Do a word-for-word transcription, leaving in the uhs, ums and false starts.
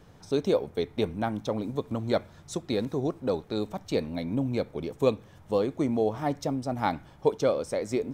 giới thiệu về tiềm năng trong lĩnh vực nông nghiệp, xúc tiến thu hút đầu tư phát triển ngành nông nghiệp của địa phương. Với quy mô hai trăm gian hàng, hội chợ sẽ diễn